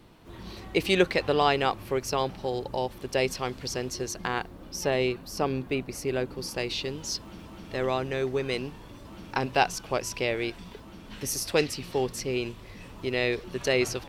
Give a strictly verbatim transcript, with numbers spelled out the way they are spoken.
If you look at the lineup, for example, of the daytime presenters at, say, some B B C local stations, there are no women, and that's quite scary. This is twenty fourteen, you know, the days of